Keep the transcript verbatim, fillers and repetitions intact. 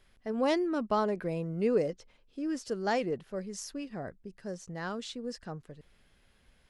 And when Mabanagrain knew it, he was delighted for his sweetheart, because now she was comforted.